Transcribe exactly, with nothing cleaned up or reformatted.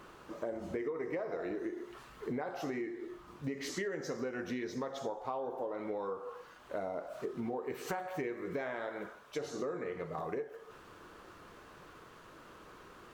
And they go together. You, naturally, the experience of liturgy is much more powerful and more uh, more effective than just learning about it.